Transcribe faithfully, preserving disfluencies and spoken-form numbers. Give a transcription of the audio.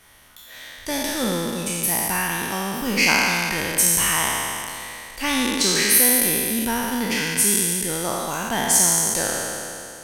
邓特远在巴黎欧会上赢得金牌，他以 九十三点一八 分的成绩赢得了滑板项目的